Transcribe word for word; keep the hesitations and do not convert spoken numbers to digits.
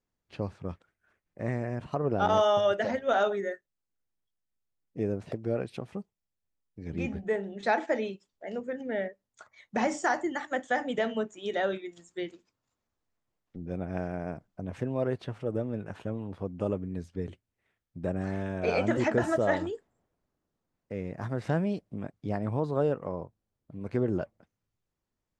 شفرة. آه الحرب العالمية اه ده الثالثة. حلو قوي ده. ايه ده، بتحبي ورقة شفرة؟ غريبة. جدا، مش عارفه ليه مع انه فيلم. بحس ساعات ان احمد فهمي دمه تقيل قوي بالنسبه لي. ده انا انا فيلم ورقة شفرة ده من الافلام المفضلة بالنسبة لي. ده انا إيه، انت عندي بتحب احمد قصة. فهمي؟ إيه احمد فهمي م- يعني وهو صغير اه، لما كبر لا.